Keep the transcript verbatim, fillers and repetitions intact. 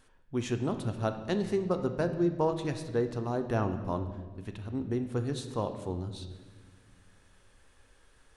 We should not have had anything but the bed we bought yesterday to lie down upon, if it hadn't been for his thoughtfulness.